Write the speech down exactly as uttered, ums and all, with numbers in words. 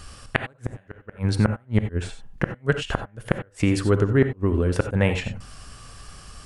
Alexandra reigned nine years, during which time the Pharisees were the real rulers of the nation.